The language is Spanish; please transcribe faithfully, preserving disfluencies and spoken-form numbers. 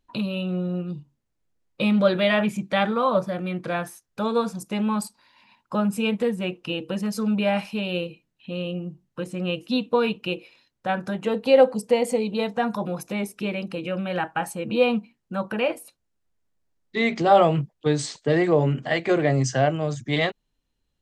en, en volver a visitarlo, o sea, mientras todos estemos conscientes de que pues es un viaje en, pues en equipo y que tanto yo quiero que ustedes se diviertan como ustedes quieren que yo me la pase bien, ¿no crees? Sí, claro, pues te digo, hay que organizarnos bien